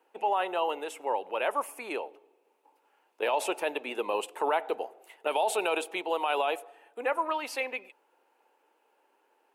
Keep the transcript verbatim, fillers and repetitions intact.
people I know in this world, whatever field, they also tend to be the most correctable. And I've also noticed people in my life who never really seem to